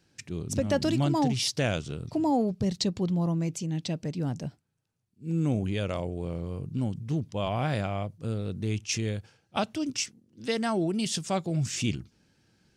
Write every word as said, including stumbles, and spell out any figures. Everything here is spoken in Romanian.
știu, spectatorii mă cum întristează. Au, cum au perceput moromeții în acea perioadă? Nu erau, nu, după aia, deci atunci veneau unii să facă un film.